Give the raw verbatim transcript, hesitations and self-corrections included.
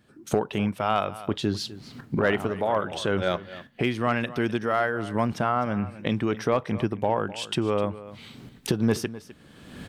fourteen five, which is ready for the barge. So yeah. he's running it through the dryers one time and into a truck, into the barge to uh to the Mississippi.